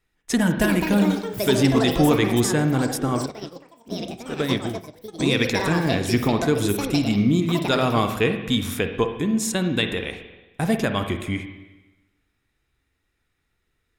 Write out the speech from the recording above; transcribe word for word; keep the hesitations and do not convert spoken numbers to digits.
Tu sais, dans le temps, à l'école, vous faisiez vos dépôts avec vos scènes dans la petite enveloppe. C'était bien beau. Mais avec le temps, ce vieux compte-là vous a coûté des milliers de dollars en frais, puis vous ne faites pas une scène d'intérêt. Avec la banque Q.